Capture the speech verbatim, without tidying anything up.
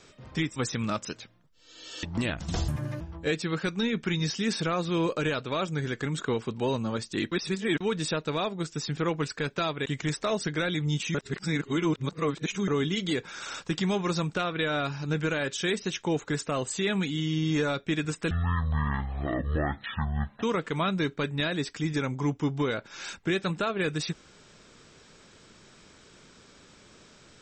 тридцать восемнадцать дня. Эти выходные принесли сразу ряд важных для крымского футбола новостей. По сентябрю десятого августа Симферопольская Таврия и Кристалл сыграли в ничью в лиги. Таким образом, Таврия набирает шесть очков, Кристалл семь, и перед остальными тура команды поднялись к лидерам группы Б. При этом Таврия до сих пор